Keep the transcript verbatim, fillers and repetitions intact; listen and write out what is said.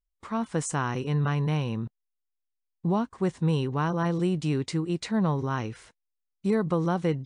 Prophesy in my name. Walk with me while I lead you to eternal life. Your beloved